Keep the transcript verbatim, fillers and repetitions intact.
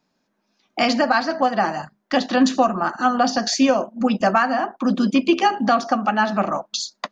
És de base quadrada, que es transforma en la secció vuitavada prototípica dels campanars barrocs.